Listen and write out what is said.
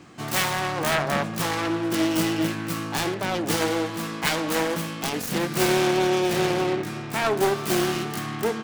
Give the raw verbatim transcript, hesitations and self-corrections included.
Power upon me, and I will, I will answer him. I will be